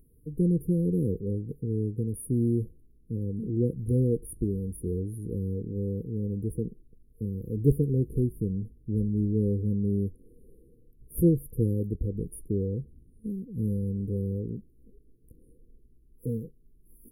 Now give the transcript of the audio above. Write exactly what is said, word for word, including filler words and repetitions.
we're going to try it out. We're, we're going to see um, what their experience is. Uh, we're, we're in a different uh, a different location than we were when we first tried the public school, and uh, uh,